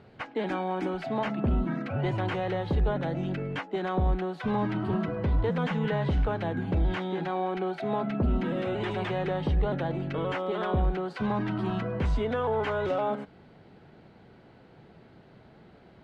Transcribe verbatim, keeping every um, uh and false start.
Then I want no small picking. There's some girl that she got daddy. Then I want no small picking. There's some Julia she got daddy. Then I want no small picking. There's some girl that she got daddy. Then I want no small picking. She know my love.